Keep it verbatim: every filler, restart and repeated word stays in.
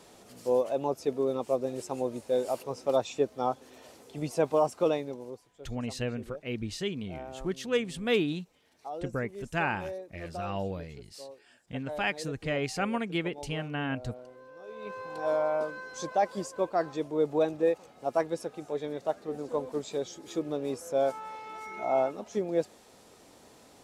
bo emocje były naprawdę niesamowite, atmosfera świetna. Kibice po raz kolejny po prostu. twenty-seven for A B C News, which leaves me to break the tie, as always. In the facts of the case, I'm going to give it ten nine to... No i e, przy takich skokach, gdzie były błędy, na tak wysokim poziomie, w tak trudnym konkursie, siódme miejsce, e, no przyjmuję